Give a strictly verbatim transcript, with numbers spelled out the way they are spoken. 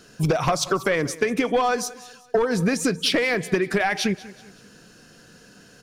that Husker fans think it was? Or is this a chance that it could actually